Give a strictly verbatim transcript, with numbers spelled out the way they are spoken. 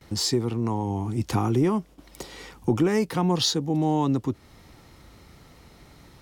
severno Italijo. Oglej, kamor se bomo napotili.